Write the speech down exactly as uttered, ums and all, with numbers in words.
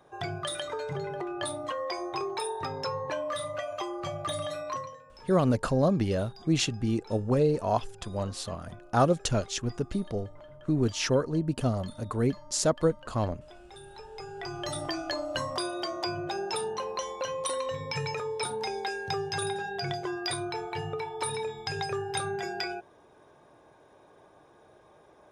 Here on the Columbia, we should be away off to one side, out of touch with the people who would shortly become a great separate colony.